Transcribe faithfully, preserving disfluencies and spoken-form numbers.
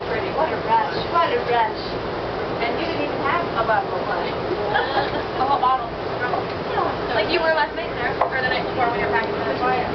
Pretty. What a rush. What a rush. And you didn't even have a bottle of wine. A whole bottle. Like you were last night there, or the night before when you were packing the wine.